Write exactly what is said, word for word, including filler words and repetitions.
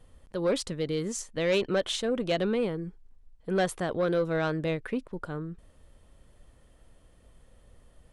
The worst of it is, there ain't much show to get a man, unless that one over on Bear Creek will come.